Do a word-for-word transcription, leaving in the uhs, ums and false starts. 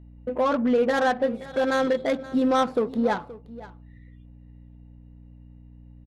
एक और ब्लेडर आता है जिसका नाम रहता है कीमा सोकिया।